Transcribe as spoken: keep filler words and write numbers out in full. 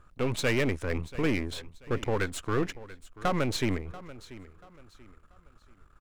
"Don't say anything, please," retorted Scrooge. "Come and see me."